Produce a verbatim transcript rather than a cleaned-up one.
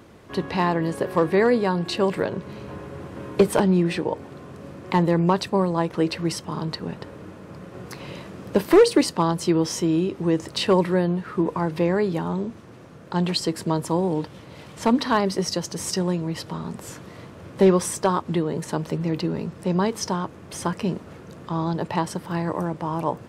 pattern is that for very young children, it's unusual, and they're much more likely to respond to it. The first response you will see with children who are very young, under six months old, sometimes is just a stilling response. They will stop doing something they're doing. They might stop sucking on a pacifier or a bottle.